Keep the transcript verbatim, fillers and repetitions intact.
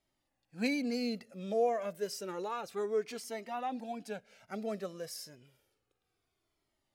We need more of this in our lives, where we're just saying, God, I'm going to, I'm going to listen.